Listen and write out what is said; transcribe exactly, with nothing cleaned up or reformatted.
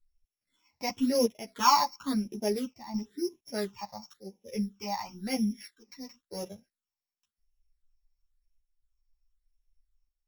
Der Pilot Edgar Ascon überlebte eine Flugzeugkatastrophe, in der ein Mensch getötet wurde.